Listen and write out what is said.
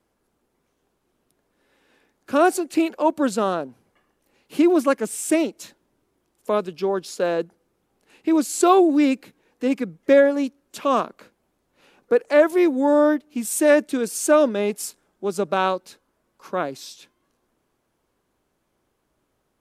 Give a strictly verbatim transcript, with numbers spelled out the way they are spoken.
Constantine Oprazon, he was like a saint, Father George said. He was so weak that he could barely talk. But every word he said to his cellmates was about Christ.